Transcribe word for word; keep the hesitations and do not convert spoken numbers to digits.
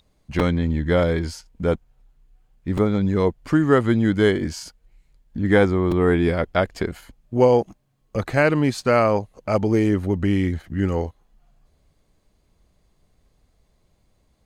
joining you guys that even on your pre-revenue days, you guys were already active. Well, Academy style, I believe, would be, you know,